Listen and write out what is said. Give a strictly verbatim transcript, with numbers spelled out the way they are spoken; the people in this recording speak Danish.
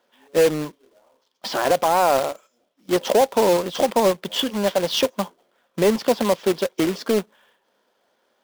Øhm, så er der bare, jeg tror på, jeg tror på betydningen af relationer. Mennesker, som har følt sig elsket,